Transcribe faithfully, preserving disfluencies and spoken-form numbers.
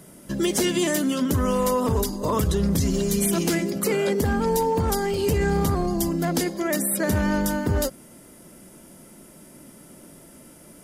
Me T V and you bro, oh dundi. So pretty now I you, na me press up.